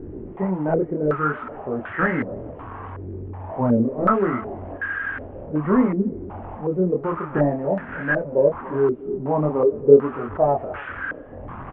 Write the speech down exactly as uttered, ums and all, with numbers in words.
King Nebuchadnezzar's first dream. When unreal. The dream was in the book of Daniel, and that book is one of the biblical prophets.